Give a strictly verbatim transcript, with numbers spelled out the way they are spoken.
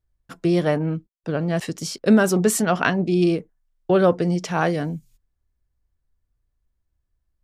Beeren. Bologna fühlt sich immer so ein bisschen auch an wie Urlaub in Italien.